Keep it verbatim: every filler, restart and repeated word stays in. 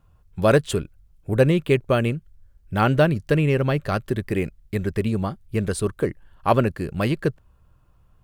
வரச் சொல் உடனே கேட்பானேன் நான்தான் இத்தனை நேரமாய்க் காத்திருக்கிறேன் என்று தெரியுமா என்ற சொற்கள் அவனுக்கு மயக்கத்